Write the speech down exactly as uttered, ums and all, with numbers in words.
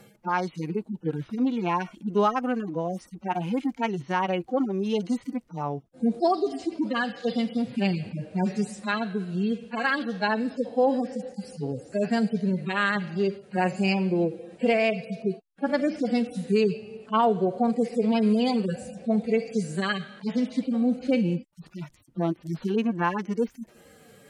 pais de agricultura familiar e do agronegócio para revitalizar a economia distrital. Com todas as dificuldades que a gente enfrenta, mas o Estado vir para ajudar no socorro a essas pessoas, trazendo dignidade, trazendo crédito. Cada vez que a gente vê algo acontecer, uma emenda se concretizar, a gente fica muito feliz. Os participantes de solenidade desse